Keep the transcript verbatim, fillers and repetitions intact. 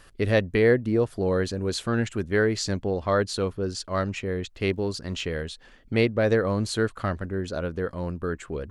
It had bare deal floors and was furnished with very simple hard sofas, armchairs, tables, and chairs, made by their own serf carpenters out of their own birch wood.